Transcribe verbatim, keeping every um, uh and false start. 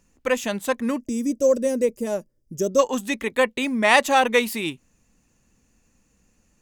ਪ੍ਰਸ਼ੰਸਕ ਨੂੰ ਟੀਵੀ ਤੋੜਦਿਆਂ ਦੇਖਿਆ ਜਦੋਂ ਉਸ ਦੀ ਕ੍ਰਿਕਟ ਟੀਮ ਮੈਚ ਹਾਰ ਗਈ ਸੀ।